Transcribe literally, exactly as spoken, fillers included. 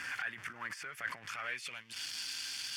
aller plus loin que ça. Fait qu'on travaille sur la musique.